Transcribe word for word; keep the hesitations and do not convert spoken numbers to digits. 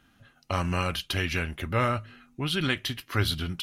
Ahmad Tejan Kabbah was elected president